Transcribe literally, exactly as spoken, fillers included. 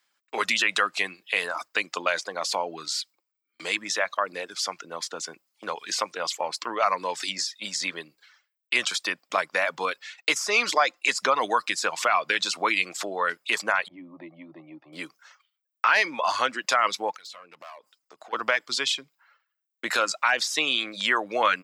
or D J Durkin, and I think the last thing I saw was maybe Zach Arnett if something else doesn't, you know, if something else falls through. I don't know if he's he's even interested like that, but it seems like it's going to work itself out. They're just waiting for, if not you, then you, then you, then you. I'm a hundred times more concerned about the quarterback position because I've seen year one